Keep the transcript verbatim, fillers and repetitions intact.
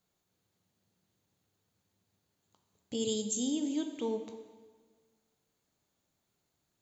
перейди в ютуб